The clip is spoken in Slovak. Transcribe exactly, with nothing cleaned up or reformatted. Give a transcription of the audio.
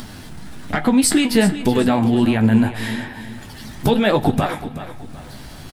Ako myslíte? Povedal Mullianen. Poďme okupa.